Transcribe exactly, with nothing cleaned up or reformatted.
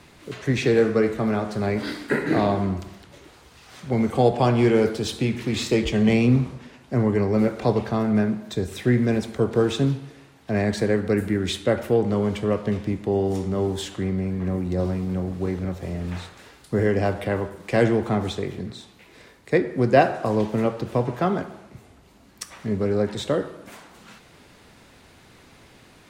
Appreciate everybody coming out tonight. Um, when we call upon you to, to speak, please state your name, and we're going to limit public comment to three minutes per person. And I ask that everybody be respectful, no interrupting people, no screaming, no yelling, no waving of hands. We're here to have casual, casual conversations. Okay, with that, I'll open it up to public comment. Anybody like to start?